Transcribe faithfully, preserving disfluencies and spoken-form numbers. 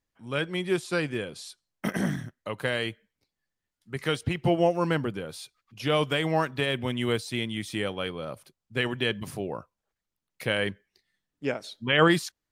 let me just say this, okay? Because people won't remember this. Joe, they weren't dead when U S C and U C L A left. They were dead before, okay? Yes. Larry